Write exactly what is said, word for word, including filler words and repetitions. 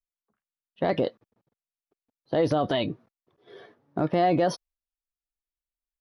Check it. Say something. Okay, I guess.